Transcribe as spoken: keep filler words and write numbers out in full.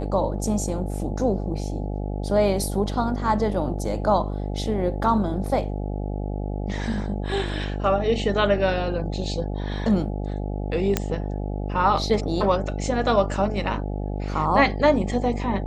构进行辅助呼吸，所以俗称它这种结构是肛门肺。好吧，又学到了个冷知识。嗯，有意思。好，是的，我现在到我考你了。好，那那你猜猜看，